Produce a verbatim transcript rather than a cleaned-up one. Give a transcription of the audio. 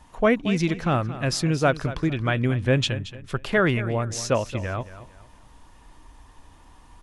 Quite easy to come as soon as I've completed my new invention for carrying one's self, you know.